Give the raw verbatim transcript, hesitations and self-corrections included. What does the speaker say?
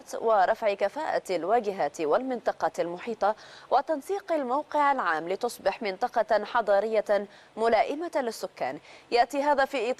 ورفع كفاءة الواجهات والمنطقة المحيطة وتنسيق الموقع العام لتصبح منطقة حضارية ملائمة للسكان. يأتي هذا في